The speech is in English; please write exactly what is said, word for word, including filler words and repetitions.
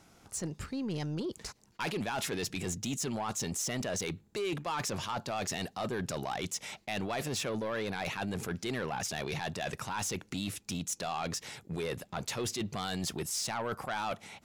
and premium meat. I can vouch for this because Dietz and Watson sent us a big box of hot dogs and other delights, and wife of the show Lori and I had them for dinner last night. We had uh, the classic beef Dietz dogs with uh, toasted buns with sauerkraut